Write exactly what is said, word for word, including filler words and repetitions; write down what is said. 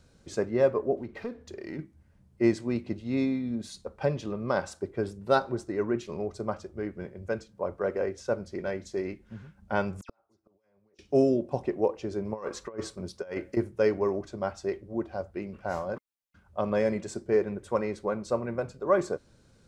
We said, yeah, but what we could do is we could use a pendulum mass, because that was the original automatic movement invented by Breguet, seventeen eighty, mm-hmm. and that was the way in which all pocket watches in Moritz Grossmann's day, if they were automatic, would have been powered, and they only disappeared in the twenties when someone invented the rotor.